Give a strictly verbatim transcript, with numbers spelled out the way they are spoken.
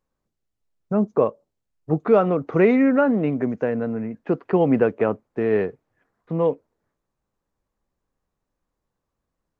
なんか、僕、あの、トレイルランニングみたいなのにちょっと興味だけあって、その、